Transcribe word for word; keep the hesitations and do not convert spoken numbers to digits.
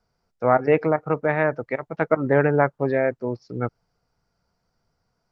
तो आज एक लाख रुपए है तो क्या पता कल डेढ़ लाख हो जाए, तो उसमें